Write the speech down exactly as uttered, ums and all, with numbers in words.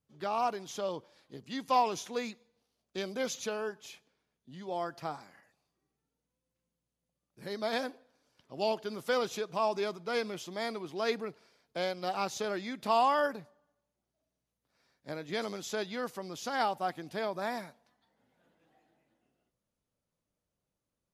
God. And so if you fall asleep in this church, you are tired. Amen. I walked in the fellowship hall the other day, and Miss Amanda was laboring, and I said, "Are you tired?" And a gentleman said, "You're from the South, I can tell that."